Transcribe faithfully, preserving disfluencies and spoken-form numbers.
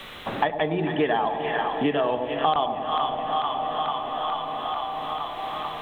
I, I need to get out, you know. Um,